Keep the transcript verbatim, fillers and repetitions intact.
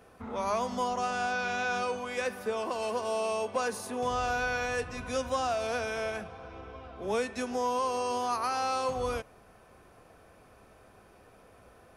وعمره ويا ثوب اسود قضى ودموعه